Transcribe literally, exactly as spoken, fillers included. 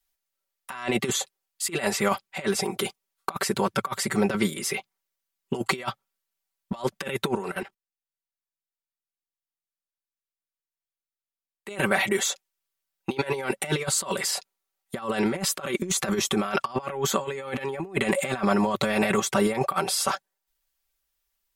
Äänitys Silensio Helsinki kaksituhattakaksikymmentäviisi. Lukija Valtteri Turunen. Tervehdys. Nimeni on Elios Solis ja olen mestari ystävystymään avaruusolioiden ja muiden elämänmuotojen edustajien kanssa.